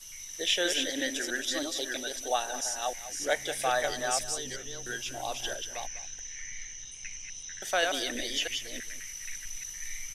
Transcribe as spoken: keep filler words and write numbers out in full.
This shows an image originally taken with glass, rectified and displayed the original object. Rectify the image.